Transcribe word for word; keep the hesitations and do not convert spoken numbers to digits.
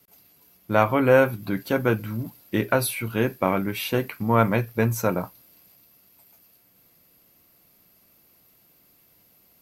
La relève de Kabadou est assurée par le cheikh Mohammed Ben Salah.